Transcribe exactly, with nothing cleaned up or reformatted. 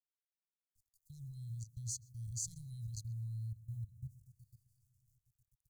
Third wave is basically, the second wave was more, um,